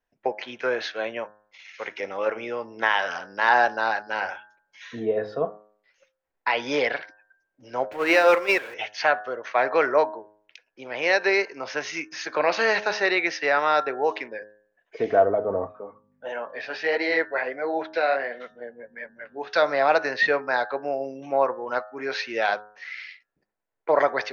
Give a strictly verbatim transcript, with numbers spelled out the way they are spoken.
un poquito de sueño porque no he dormido nada, nada, nada, nada. ¿Y eso? Ayer no podía dormir, o sea, pero fue algo loco. Imagínate, no sé si conoces esta serie que se llama The Walking Dead. Sí, claro, la conozco. Bueno, esa serie, pues ahí me gusta, me, me, me, me gusta, me llama la atención, me da como un morbo, una curiosidad por la cuestión